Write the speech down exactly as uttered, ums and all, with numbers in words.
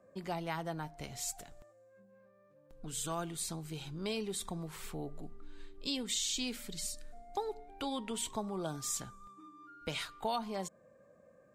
esmigalhada na testa. Os olhos são vermelhos como fogo e os chifres pontudos como lança. Percorre as